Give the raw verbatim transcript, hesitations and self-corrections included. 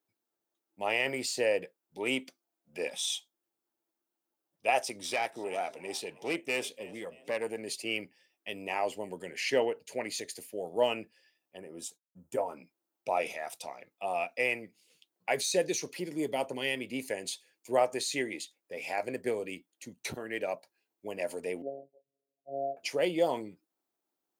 Miami said, bleep this. That's exactly what happened. They said, bleep this, and we are better than this team. And now's when we're going to show it, the twenty-six to four run. And it was done by halftime. Uh, and I've said this repeatedly about the Miami defense throughout this series. They have an ability to turn it up whenever they want. Trae Young